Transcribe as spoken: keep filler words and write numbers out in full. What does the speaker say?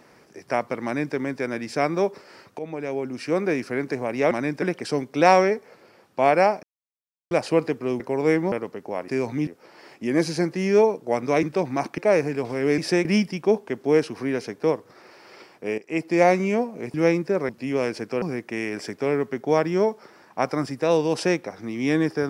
Está permanentemente analizando cómo la evolución de diferentes variables que son clave para la suerte productiva, recordemos, agropecuaria de dos mil. Y en ese sentido, cuando hay más que cae de los eventos críticos que puede sufrir el sector. Este año, el veinte, reactiva del sector, de que el sector agropecuario ha transitado dos secas, ni bien este